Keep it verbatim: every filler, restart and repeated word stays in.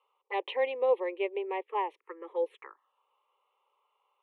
Now turn him over and give me my flask from the holster.